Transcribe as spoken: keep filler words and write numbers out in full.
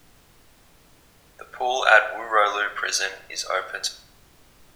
The pool at Wooroloo Prison is open to